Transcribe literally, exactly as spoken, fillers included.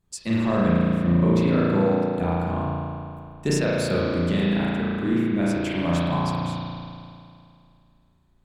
In Harmony from O T R gold dot com. This episode will begin after a brief message from our sponsors.